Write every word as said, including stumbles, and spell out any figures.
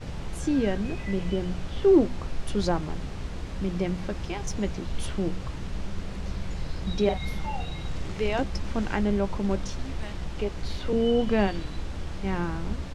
ziehen mit dem Zug zusammen, mit dem Verkehrsmittel Zug. Der Zug wird von einer Lokomotive gezogen. Ja.